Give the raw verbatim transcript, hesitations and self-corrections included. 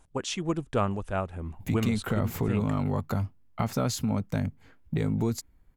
what she would have done without him. Pikin cry follow and waka. After a small time, them both